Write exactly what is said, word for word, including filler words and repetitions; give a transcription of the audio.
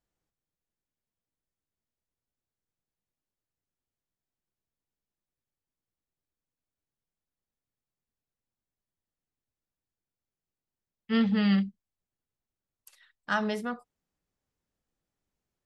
Uhum. A mesma